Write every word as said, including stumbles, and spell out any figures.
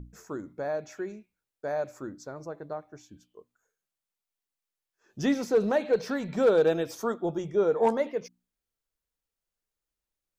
fruit. Bad tree, bad fruit. Sounds like a Doctor Seuss book. Jesus says, make a tree good and its fruit will be good. Or make a tree